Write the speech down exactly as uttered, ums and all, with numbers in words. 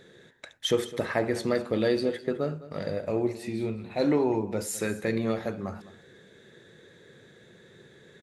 شفت حاجة اسمها ايكولايزر كده، آه، أول سيزون حلو بس تاني واحد ما